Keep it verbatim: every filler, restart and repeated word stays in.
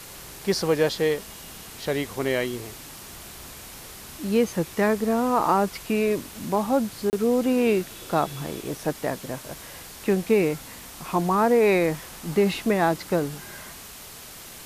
किस वजह से शरीक होने आई हैं? ये सत्याग्रह आज की बहुत ज़रूरी काम है, ये सत्याग्रह, क्योंकि हमारे देश में आजकल